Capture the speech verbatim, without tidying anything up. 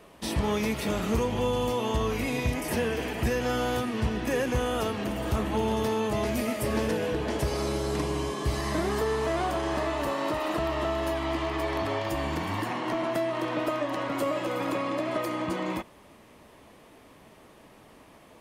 چشمای کهرباییته، دلم دلم هواییته.